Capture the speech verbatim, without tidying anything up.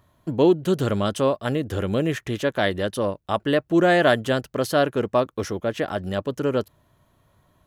बौध्द धर्माचो आनी धर्मनिश्ठेच्या कायद्याचो आपल्या पुराय राज्यांत प्रसार करपाक अशोकाचें आज्ञापत्र रच